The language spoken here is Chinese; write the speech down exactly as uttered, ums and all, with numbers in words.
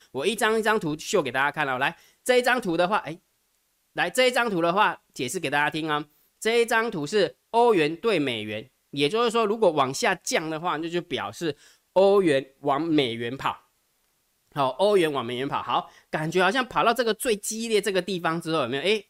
我一张一张图秀给大家看哦。来，这一张图的话，哎，来这一张图的话，解释给大家听啊。这一张图是欧元对美元，也就是说，如果往下降的话，那就表示欧元往美元跑。好，欧元往美元跑，好，感觉好像跑到这个最激烈这个地方之后，有没有？哎，